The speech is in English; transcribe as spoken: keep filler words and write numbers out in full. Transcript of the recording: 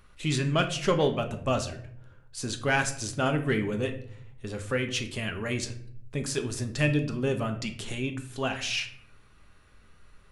She's in much trouble about the buzzard. Says Grass does not agree with it, is afraid she can't raise it, thinks it was intended to live on decayed flesh.